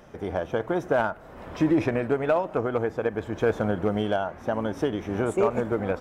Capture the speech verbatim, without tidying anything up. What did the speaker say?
Cioè questa ci dice nel duemilaotto quello che sarebbe successo nel duemila, siamo nel sedici, giusto? Sì. Nel duemilasei.